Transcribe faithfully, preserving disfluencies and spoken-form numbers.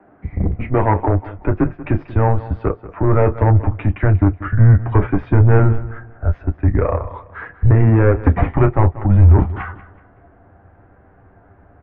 Je me rends compte. Petite question, c'est ça. Faudrait attendre pour quelqu'un de plus professionnel à cet égard. Mais euh, peut-être que je pourrais t'en poser une autre.